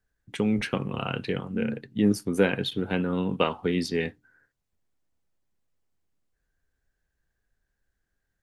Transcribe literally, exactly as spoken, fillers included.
忠诚啊这样的因素在，是不是还能挽回一些？